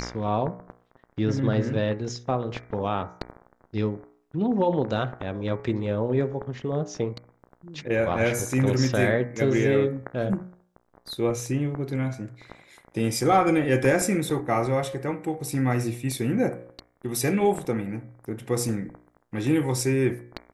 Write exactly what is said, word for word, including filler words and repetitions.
pessoal. E os mais Uhum. velhos falam, tipo, ah, eu não vou mudar, é a minha opinião e eu vou continuar assim. É, Tipo, é a acham que estão síndrome de certos Gabriela. e. É, Sou assim e vou continuar assim. Tem esse lado, né? E até assim, no seu caso, eu acho que até um pouco assim mais difícil ainda, porque você é novo também, né? Então, tipo assim, imagine você